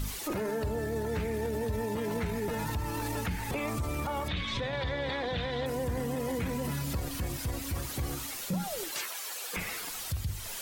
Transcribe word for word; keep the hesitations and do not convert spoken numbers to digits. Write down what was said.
It's absurd.